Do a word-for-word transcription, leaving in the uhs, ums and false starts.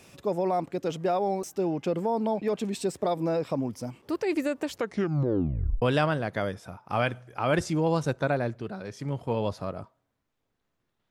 Dodatkowo lampkę też białą, z tyłu czerwoną i oczywiście sprawne hamulce. Tutaj widzę też takie... Volame en la cabeza. A ver, a ver si vos vas a estar a la altura. Decime un juego vos ahora.